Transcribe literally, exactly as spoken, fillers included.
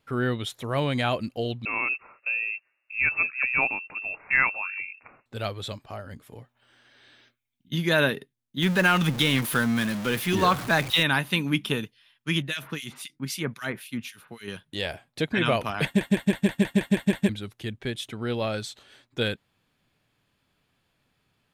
career was throwing out an old that I was umpiring for. You gotta, you've been out of the game for a minute, but if you yeah. lock back in, I think we could, we could definitely, we see a bright future for you. Yeah. Took me about games of kid pitch to realize that